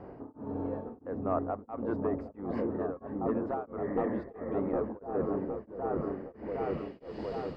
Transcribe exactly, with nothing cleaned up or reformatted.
Yeah, it's not. I'm, I'm just the excuse. You know, in time, I'm just being a